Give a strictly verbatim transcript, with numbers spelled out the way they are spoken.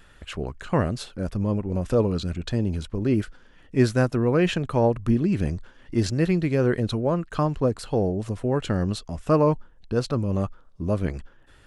actual occurrence, at the moment when Othello is entertaining his belief, is that the relation called believing is knitting together into one complex whole the four terms Othello, Desdemona, loving.